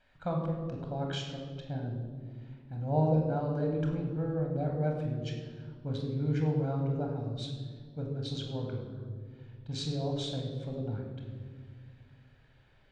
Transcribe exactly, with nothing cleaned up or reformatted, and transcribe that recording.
Comfort the clock struck ten, and all that now lay between her and that refuge was the usual round of the house with Mrs. Wardour, to see all safe for the night.